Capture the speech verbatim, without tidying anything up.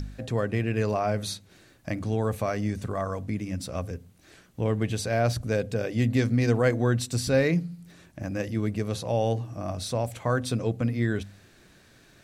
to our day-to-day lives and glorify you through our obedience of it. Lord, we just ask that uh, you'd give me the right words to say and that you would give us all uh, soft hearts and open ears.